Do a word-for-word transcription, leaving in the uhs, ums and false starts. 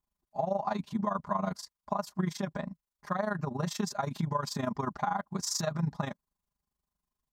all I Q Bar products, plus free shipping. Try our delicious I Q Bar sampler pack with seven plant